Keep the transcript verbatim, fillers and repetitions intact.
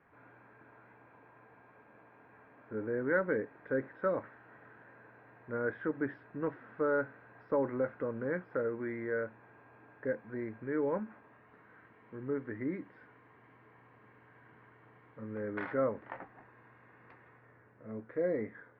So there we have it, take it off. Now there should be enough uh, solder left on there, so we uh, get the new one, remove the heat, and there we go. Okay,